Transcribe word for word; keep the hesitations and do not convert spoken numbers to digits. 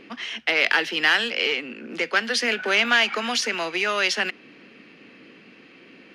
Eh, al final, eh, ¿de cuándo es el poema y cómo se movió esa